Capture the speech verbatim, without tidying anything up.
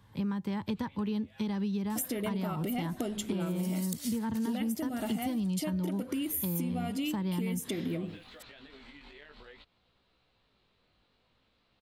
ematea eta horien erabilera areagotzea. E, bigarrena bintzat hitz egin izan dugu e, zareanen.